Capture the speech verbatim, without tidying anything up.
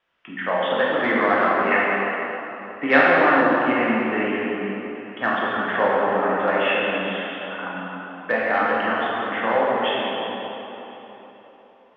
control. So that would be right up there. The other one is getting the council controlled organisations um, back under council control, which is